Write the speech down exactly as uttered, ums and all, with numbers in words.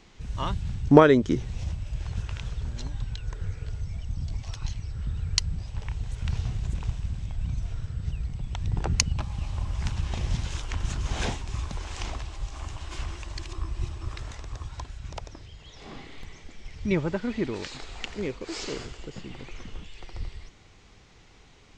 А? Маленький. Не, фотографировала. Не, хорошо, спасибо.